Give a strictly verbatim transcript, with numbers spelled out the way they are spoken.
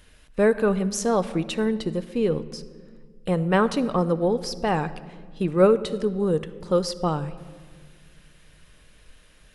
Ferko himself returned to the fields, and mounting on the wolf's back, he rode to the wood close by.